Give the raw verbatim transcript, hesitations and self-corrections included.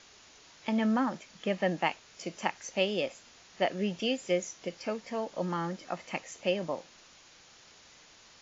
an amount given back to taxpayers that reduces the total amount of tax payable.